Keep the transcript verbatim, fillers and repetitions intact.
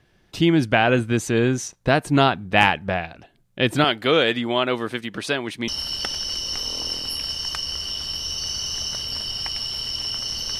team as bad as this is, that's not that bad. It's not good. You want over fifty percent, which means...